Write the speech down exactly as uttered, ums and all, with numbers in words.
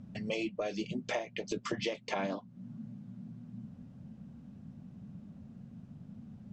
and made by the impact of the projectile.